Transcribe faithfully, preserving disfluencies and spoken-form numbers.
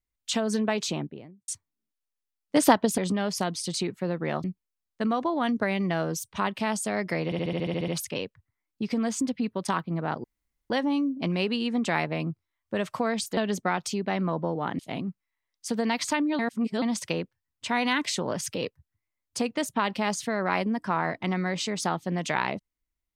chosen by champions. This episode is no substitute for the real. The Mobil One brand knows podcasts are a great escape. You can listen to people talking about living and maybe even driving, but of course, the episode is brought to you by Mobil One thing. So the next time you're looking for an escape, try an actual escape. Take this podcast for a ride in the car and immerse yourself in the drive.